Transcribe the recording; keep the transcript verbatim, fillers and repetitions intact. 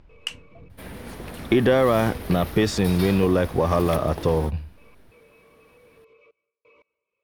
Idara na person wey no like wahala at all.